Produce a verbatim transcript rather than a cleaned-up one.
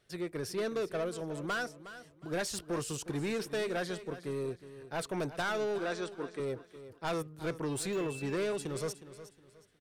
sigue creciendo y cada vez somos más. Gracias por suscribirte, gracias porque has comentado, gracias porque has reproducido los videos y nos has